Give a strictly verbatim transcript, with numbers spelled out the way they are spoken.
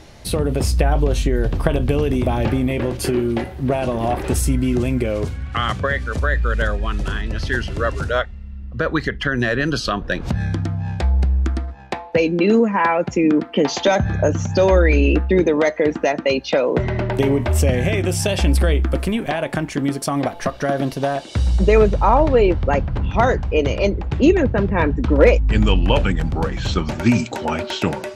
sort of establish your credibility by being able to rattle off the C B lingo. Ah, breaker, breaker there, one nine. This here's a rubber duck. I bet we could turn that into something. They knew how to construct a story through the records that they chose. They would say, hey, this session's great, but can you add a country music song about truck driving to that? There was always like heart in it, and even sometimes grit. In the loving embrace of the Quiet Storm.